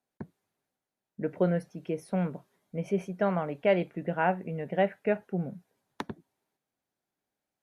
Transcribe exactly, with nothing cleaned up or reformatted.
Le pronostic est sombre, nécessitant dans les cas les plus graves une greffe cœur-poumon.